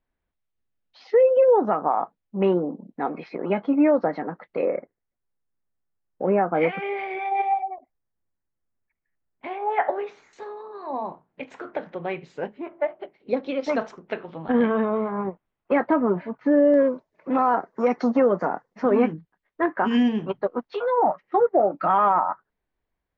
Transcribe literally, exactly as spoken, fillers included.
水餃子がメインなんですよ。焼き餃子じゃなくて、親がへよく、え、へえ、美味しそう。え、作ったことないです。焼きでしで、か作ったことうない。ーん。いや、多分普通は焼き餃子。そう、や、うん。なんか、うん。えっと、うちの祖母が、